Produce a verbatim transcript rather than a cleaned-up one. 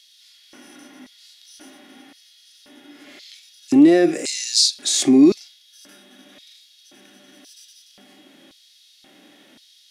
The nib is smooth.